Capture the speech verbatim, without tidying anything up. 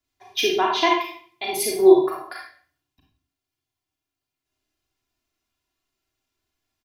Chubacek and Sawulkoq.